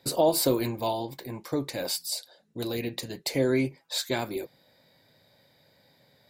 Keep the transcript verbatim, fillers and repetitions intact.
He was also involved in protests related to the Terri Schiavo.